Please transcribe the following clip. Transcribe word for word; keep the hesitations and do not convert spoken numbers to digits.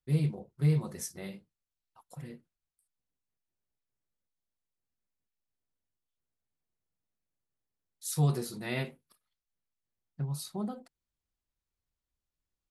ウェイモ、ウェイモですね。あ、これ、そうですね。でもそうなって